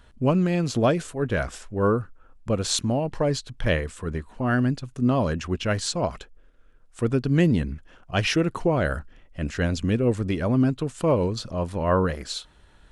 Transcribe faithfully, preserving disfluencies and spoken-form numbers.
One man's life or death were but a small price to pay for the acquirement of the knowledge which I sought, for the dominion I should acquire and transmit over the elemental foes of our race.